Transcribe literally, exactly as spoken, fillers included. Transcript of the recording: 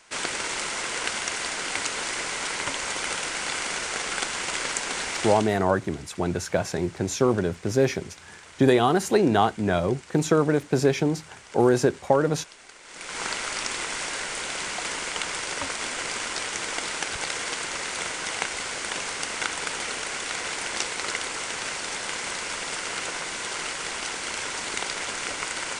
Straw man arguments when discussing conservative positions. Do they honestly not know conservative positions, or is it part of a...